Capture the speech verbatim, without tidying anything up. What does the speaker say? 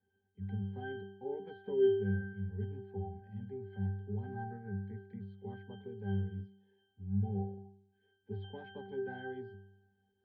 You can find all the stories there in written form and in fact one hundred fifty Squashbuckler Diaries more. The Squashbuckler Diaries